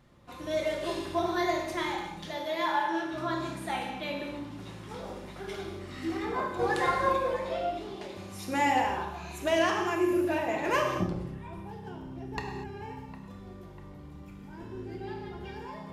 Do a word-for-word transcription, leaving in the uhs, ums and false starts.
मेरे को बहुत अच्छा लग रहा है और मैं बहुत एक्साइटेड हूँ। स्मेरा स्मेरा हमारी दुर्गा है, है ना?